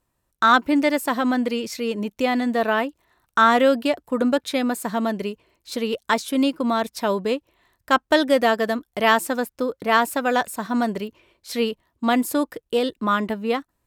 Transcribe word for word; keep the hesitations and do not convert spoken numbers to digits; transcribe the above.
ആഭ്യന്തര സഹമന്ത്രി ശ്രീ നിത്യാനന്ദ റായ്, ആരോഗ്യ, കുടുംബക്ഷേമ സഹമന്ത്രി ശ്രീ അശ്വിനി കുമാർ ഛൗബേ, കപ്പൽ ഗതാഗതം, രാസവസ്തു, രാസവള സഹമന്ത്രി ശ്രീ മൻസൂഖ് എൽ മാണ്ഡവ്യ,